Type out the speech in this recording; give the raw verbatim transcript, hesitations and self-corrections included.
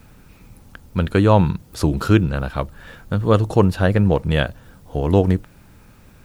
มันก็ย่อมสูงขึ้นนะครับเพราะว่าทุกคนใช้กันหมดเนี่ยโหโลกนี้